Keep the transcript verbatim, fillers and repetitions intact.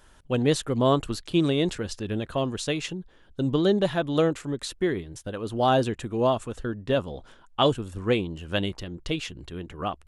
When Miss Grammont was keenly interested in a conversation, then Belinda had learnt from experience that it was wiser to go off with her devil out of the range of any temptation to interrupt.